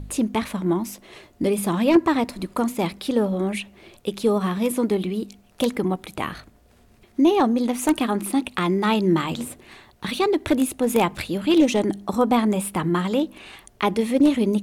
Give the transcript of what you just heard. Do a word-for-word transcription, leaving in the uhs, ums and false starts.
Team Performance, ne laissant rien paraître du cancer qui le ronge et qui aura raison de lui quelques mois plus tard. Né en mille neuf cent quarante-cinq à Nine Miles, rien ne prédisposait a priori le jeune Robert Nesta Marley à devenir une